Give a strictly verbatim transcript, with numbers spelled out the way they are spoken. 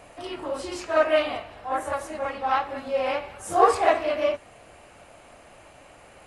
की कोशिश कर रहे हैं और सबसे बड़ी बात तो ये है सोच करके देख